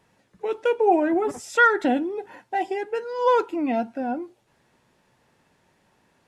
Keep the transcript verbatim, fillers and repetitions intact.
But the boy was certain that he had been looking at them.